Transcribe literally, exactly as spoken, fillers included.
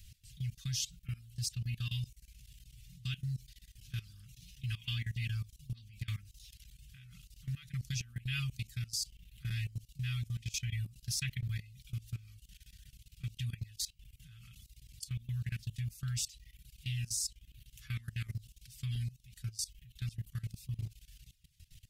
you push uh, this delete all button, uh, you know, all your data will be gone. Uh, I'm not going to push it right now because I'm now going to show you the second way of, uh, of doing it. Uh, so what we're going to have to do first is power down the phone because it does require the phone